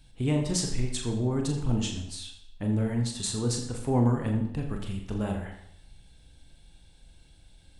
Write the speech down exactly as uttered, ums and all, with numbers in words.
He anticipates rewards and punishments, and learns to solicit the former and deprecate the latter.